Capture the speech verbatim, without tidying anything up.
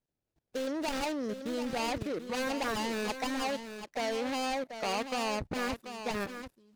點解唔見咗荃灣大廈街對開嗰個巴士站